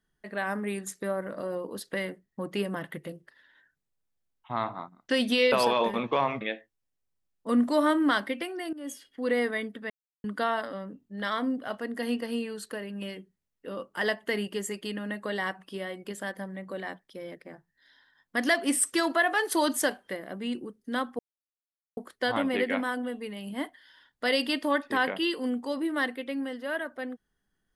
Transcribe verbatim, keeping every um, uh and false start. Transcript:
Instagram reels पे और अ, उस पे होती है मार्केटिंग। हाँ हाँ हाँ। तो ये हो तो सकता है। उनको हम उनको हम मार्केटिंग देंगे इस पूरे इवेंट में। उनका अ, नाम अपन कहीं कहीं यूज करेंगे, अ, अलग तरीके से कि इन्होंने कोलैब किया, इनके साथ हमने कोलैब किया या क्या। मतलब इसके ऊपर अपन सोच सकते हैं, अभी उतना पुख्ता तो हाँ मेरे ठीक है। दिमाग में भी नहीं है। पर एक ये थॉट था ठीक है। कि उनको भी मार्केटिंग मिल जाए और अपन